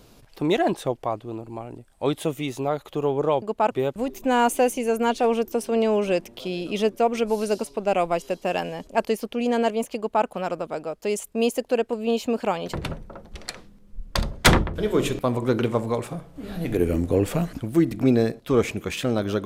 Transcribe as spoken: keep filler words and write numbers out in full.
To mi ręce opadły normalnie. Ojcowizna, którą robię. Wójt na sesji zaznaczał, że to są nieużytki i że dobrze byłoby zagospodarować te tereny. A to jest otulina Narwińskiego Parku Narodowego. To jest miejsce, które powinniśmy chronić. Panie wójcie, pan w ogóle grywa w golfa? Ja nie grywam w golfa. Wójt gminy Turośl Kościelna Grzegorz